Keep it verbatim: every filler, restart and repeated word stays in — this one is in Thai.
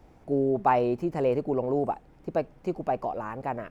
กูไปที่ทะเลที่กูลงรูปอะที่ไปที่กูไปเกาะล้านกันอะ